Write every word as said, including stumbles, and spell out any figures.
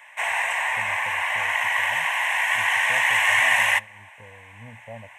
comment ça va faire, et cetera. Et tout ça, c'est vraiment, nous, on prend notre